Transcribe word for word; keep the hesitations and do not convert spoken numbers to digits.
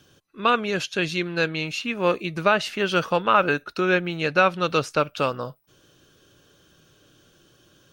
"Mam jeszcze zimne mięsiwo i dwa świeże homary, które mi niedawno dostarczono."